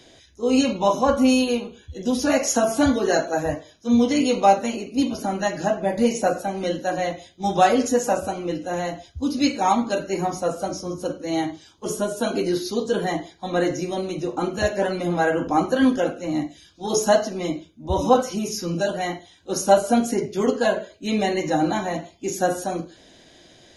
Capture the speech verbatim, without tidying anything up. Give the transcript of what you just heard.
तो ये बहुत ही दूसरा एक सत्संग हो जाता है। तो मुझे ये बातें इतनी पसंद है, घर बैठे ही सत्संग मिलता है, मोबाइल से सत्संग मिलता है, कुछ भी काम करते हम सत्संग सुन सकते हैं। और सत्संग के जो सूत्र हैं हमारे जीवन में जो अंतःकरण में हमारा रूपांतरण करते हैं वो सच में बहुत ही सुंदर है। और सत्संग से जुड़कर ये मैंने जाना है कि सत्संग